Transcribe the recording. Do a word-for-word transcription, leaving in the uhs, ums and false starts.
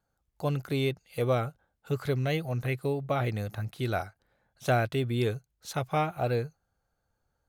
concrete एबा होख्रेमनाय अन्थाइखौ बाहायनो थांखि ला जाहाते बेयो साफा आरो